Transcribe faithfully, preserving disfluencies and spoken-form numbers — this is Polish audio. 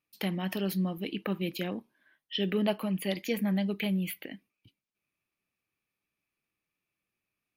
temat rozmowy i powiedział, że był na koncercie znanego pianisty.